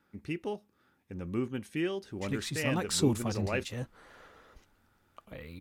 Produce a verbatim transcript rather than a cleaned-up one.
people in the movement field who understand like that movement is a life. I